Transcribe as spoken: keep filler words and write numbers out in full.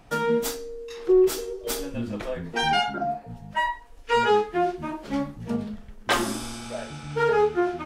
then there's a bug. Right.